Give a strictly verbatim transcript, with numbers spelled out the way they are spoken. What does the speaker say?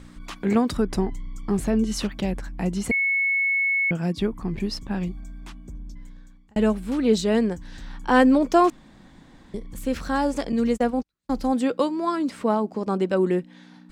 L'Entretemps, un samedi sur quatre à dix-sept heures sur Radio Campus Paris. Alors vous les jeunes, à mon temps, ces phrases, nous les avons entendues au moins une fois au cours d'un débat houleux.